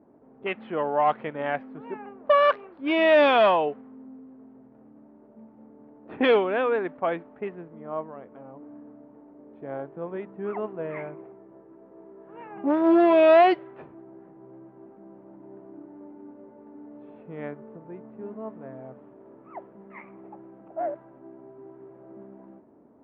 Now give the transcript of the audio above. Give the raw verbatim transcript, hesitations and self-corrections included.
Get your rockin' ass to sleep. Fuck you! Dude, that really pisses me off right now. Gently to the land. What? Gently to the left.